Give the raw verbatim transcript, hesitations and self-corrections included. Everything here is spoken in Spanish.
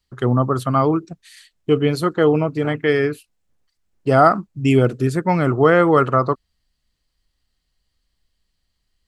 que una persona adulta. Yo pienso que uno tiene que es ya divertirse con el juego, el rato